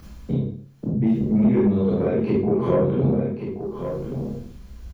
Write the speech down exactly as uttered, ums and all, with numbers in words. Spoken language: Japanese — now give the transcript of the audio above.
見るのとかで結構変わると思うから結構変わると思う。